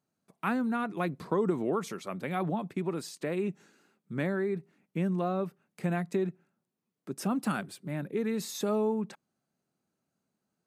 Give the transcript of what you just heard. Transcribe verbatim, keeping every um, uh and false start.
I am not like pro-divorce or something. I want people to stay married, in love, connected. But sometimes, man, it is so t-